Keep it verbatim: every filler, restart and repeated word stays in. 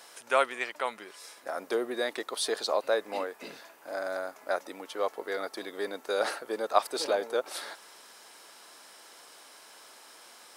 De derby tegen Cambuur. Ja, een derby denk ik op zich is altijd mooi. Uh, ja, die moet je wel proberen natuurlijk winnend, uh, winnend af te sluiten.